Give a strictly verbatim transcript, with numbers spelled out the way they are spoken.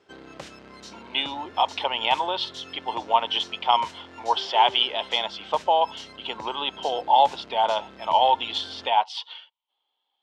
new upcoming analysts, people who want to just become more savvy at fantasy football. You can literally pull all this data and all these stats